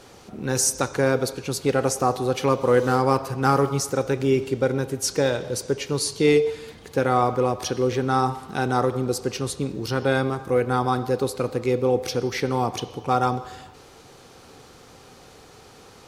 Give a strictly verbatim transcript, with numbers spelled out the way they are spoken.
Dnes také Bezpečnostní rada státu začala projednávat národní strategii kybernetické bezpečnosti, která byla předložena Národním bezpečnostním úřadem. Projednávání této strategie bylo přerušeno a předpokládám,